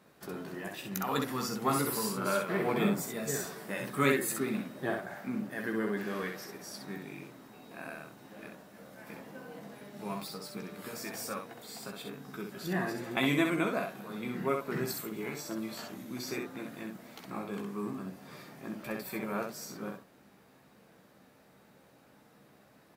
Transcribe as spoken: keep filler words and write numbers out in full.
The, the reaction. Oh, it was a wonderful uh, great, audience. Yes, yeah. Yeah, great screening. Yeah, mm. Everywhere we go, it's it's really uh, it warms us really because it's so such a good response. Yeah, and you never know that. Well, you work with this for years, and you we sit in, in our little room and and try to figure out. Uh,